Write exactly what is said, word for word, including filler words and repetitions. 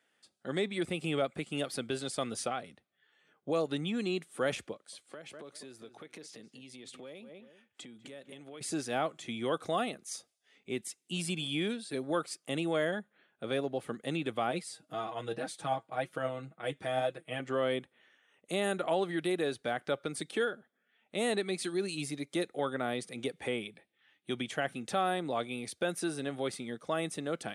Or maybe you're thinking about picking up some business on the side. Well, then you need FreshBooks. FreshBooks is the quickest and easiest way to get invoices out to your clients. It's easy to use. It works anywhere, available from any device, uh, on the desktop, iPhone, iPad, Android, and all of your data is backed up and secure. And it makes it really easy to get organized and get paid. You'll be tracking time, logging expenses, and invoicing your clients in no time.